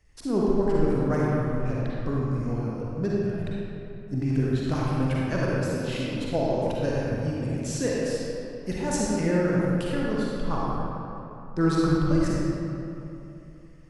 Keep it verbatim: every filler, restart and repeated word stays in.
It's no portrait of a writer who had burned the oil at midnight. Indeed, there is documentary evidence that she was hauled off to bed in the evening at six. It has an air of careless power. There is a complacent